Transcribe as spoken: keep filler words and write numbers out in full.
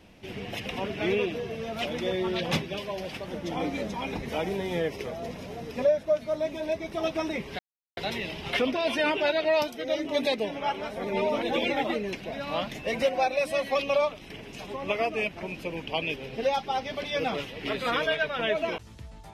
गाड़ी नहीं है चलो इसको इसको लेके लेके चलो जल्दी संतोष यहाँ पहले बड़ा हॉस्पिटल पहुंचा दो एक दिन वायरलेस है फोन करो लगा दे फोन सर उठाने दो चलिए आप आगे बढ़िए ना कहाँ ले जाना है